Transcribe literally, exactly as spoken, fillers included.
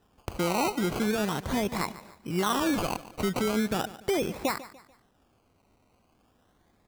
我只是让老太太拉着之间的对话。